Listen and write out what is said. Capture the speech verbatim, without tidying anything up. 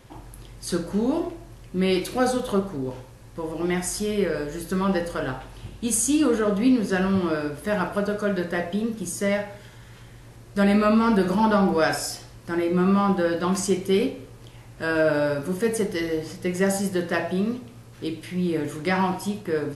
ce cours, mais trois autres cours, pour vous remercier euh, justement d'être là. Ici, aujourd'hui, nous allons euh, faire un protocole de tapping qui sert dans les moments de grande angoisse, dans les moments d'anxiété. Euh, vous faites cet, cet exercice de tapping et puis euh, je vous garantis que